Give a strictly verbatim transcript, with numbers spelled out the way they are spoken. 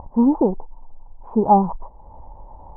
"Who is it?" she asked.